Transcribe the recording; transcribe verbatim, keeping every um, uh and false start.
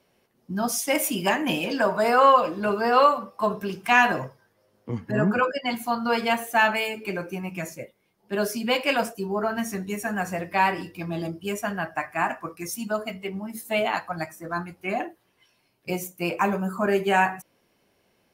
No sé si gane, ¿eh? lo veo, lo veo complicado, uh-huh. pero creo que en el fondo ella sabe que lo tiene que hacer. Pero si ve que los tiburones se empiezan a acercar y que me la empiezan a atacar, porque sí veo gente muy fea con la que se va a meter, este, a lo mejor ella